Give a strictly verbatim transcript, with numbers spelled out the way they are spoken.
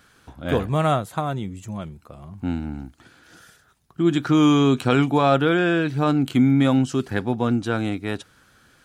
네. 얼마나 사안이 위중합니까? 음. 그리고 이제 그 결과를 현 김명수 대법원장에게